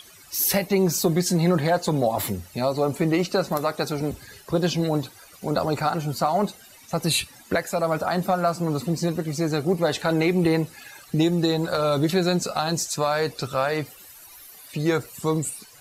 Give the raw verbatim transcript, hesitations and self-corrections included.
Settings so ein bisschen hin und her zu morphen. Ja, so empfinde ich das. Man sagt ja zwischen britischem und, und amerikanischem Sound. Das hat sich Blackstar damals einfallen lassen und das funktioniert wirklich sehr, sehr gut, weil ich kann neben den, neben den, äh, wie viel sind es? Eins, zwei, drei, vier, fünf,